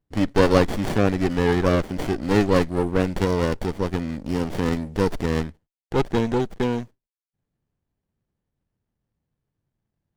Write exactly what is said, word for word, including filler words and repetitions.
people that, like, she's trying to get married off and shit, and they, like, will rental that to fucking, you know what I'm saying, Guts Gang. Guts Gang, Guts Gang.